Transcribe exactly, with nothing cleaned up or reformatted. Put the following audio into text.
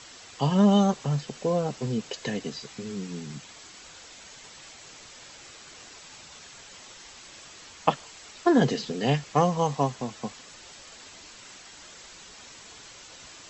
ああ、あそこは、うん、行きたいです。うん。あ、そうなんですね。はあはあはあはあはあ。